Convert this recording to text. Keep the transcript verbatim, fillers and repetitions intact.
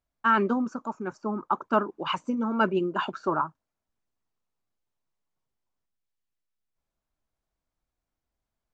عندهم ثقة في نفسهم اكتر وحاسين ان هم بينجحوا بسرعة.